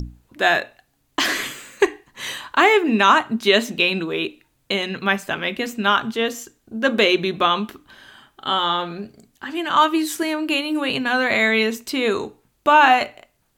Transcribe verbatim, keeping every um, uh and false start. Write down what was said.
that I have not just gained weight in my stomach. It's not just the baby bump. Um, I mean, obviously I'm gaining weight in other areas too, but